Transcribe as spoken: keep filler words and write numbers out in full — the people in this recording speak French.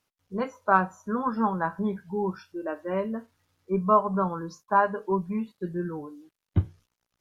L'espace longeant la rive gauche de la Vesle et bordant le stade Auguste-Delaune.